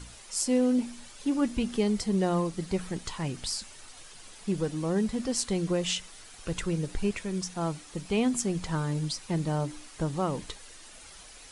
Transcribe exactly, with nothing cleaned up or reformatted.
Soon he would begin to know the different types. He would learn to distinguish between the patrons of the dancing times and of the vote.